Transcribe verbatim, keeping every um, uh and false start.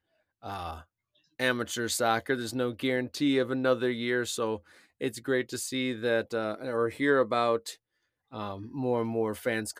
uh, amateur soccer. There's no guarantee of another year, so it's great to see that uh, or hear about um, more and more fans